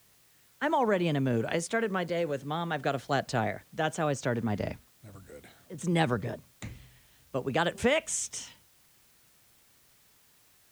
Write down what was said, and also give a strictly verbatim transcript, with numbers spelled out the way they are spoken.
I'm already in a mood. I started my day with, Mom, I've got a flat tire. That's how I started my day. Never good. It's never good. But we got it fixed.